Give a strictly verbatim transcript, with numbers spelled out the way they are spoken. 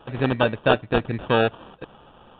represented by the fact that they control